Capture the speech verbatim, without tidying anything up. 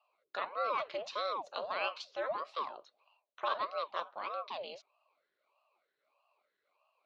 Ganria contains a large thermal field, probably Papua New Guinea's